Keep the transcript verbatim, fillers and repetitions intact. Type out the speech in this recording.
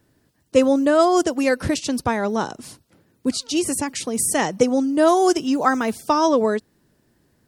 They will know that we are Christians by our love, which Jesus actually said. They will know that you are my followers